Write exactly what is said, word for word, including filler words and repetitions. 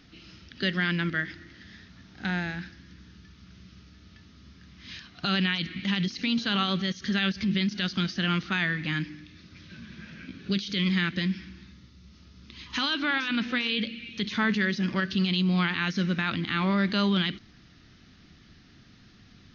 Good round number. Uh, oh, and I had to screenshot all of this because I was convinced I was going to set it on fire again, which didn't happen. However, I'm afraid the charger isn't working anymore as of about an hour ago when I